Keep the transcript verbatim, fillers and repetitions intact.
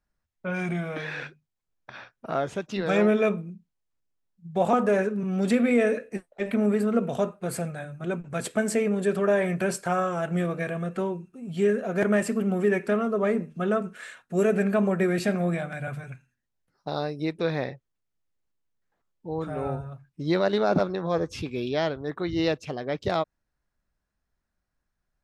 अरे भाई। और सच्ची में भाई वो। मतलब बहुत है, मुझे भी ये- इस टाइप की मूवीज मतलब बहुत पसंद है। मतलब बचपन से ही मुझे थोड़ा इंटरेस्ट था आर्मी वगैरह में, तो ये अगर मैं ऐसी कुछ मूवी देखता हूँ ना तो भाई मतलब पूरे दिन का मोटिवेशन हो गया मेरा फिर। हाँ ये तो है। Oh no. हाँ। ये वाली बात आपने बहुत अच्छी कही यार, मेरे को ये अच्छा लगा कि आप